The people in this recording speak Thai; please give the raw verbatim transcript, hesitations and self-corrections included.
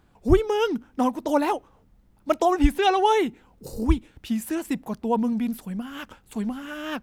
หุยมึงนอนกูโตแล้วมันโตเป็นผีเสื้อแล้วเว้ยโอ้ยผีเสื้อสิบกว่าตัวมึงบินสวยมากสวยมาก